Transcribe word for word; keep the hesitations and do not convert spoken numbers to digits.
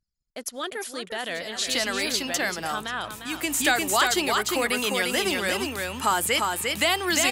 It's wonderfully better and Generation Terminal. Come out. You can start, you can start watching, watching a recording, a recording in your living, in your living room, room pause it, pause it, then resume.